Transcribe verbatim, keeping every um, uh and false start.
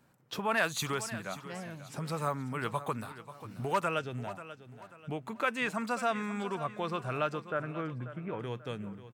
초반에 아주 지루했습니다. 네. 삼 사 삼을 왜 바꿨나? 뭐가 달라졌나? 뭐 끝까지 삼 사 삼으로 바꿔서 달라졌다는 걸 느끼기 어려웠던